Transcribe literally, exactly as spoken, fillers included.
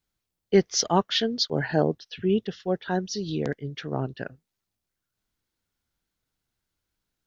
Its auctions were held three to four times a year in Toronto.